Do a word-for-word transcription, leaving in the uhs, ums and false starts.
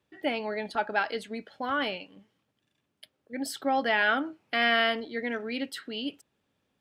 thing we're going to talk about is replying. We're going to scroll down and you're going to read a tweet.